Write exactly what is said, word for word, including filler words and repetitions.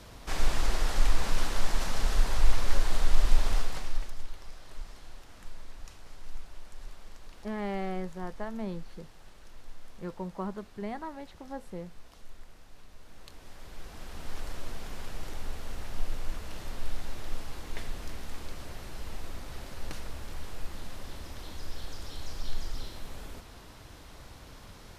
É, exatamente. Eu concordo plenamente com você.